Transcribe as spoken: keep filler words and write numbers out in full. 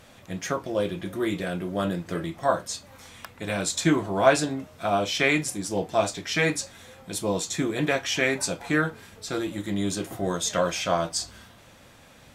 interpolate a degree down to one in thirty parts. It has two horizon uh, shades, these little plastic shades, as well as two index shades up here, so that you can use it for star shots,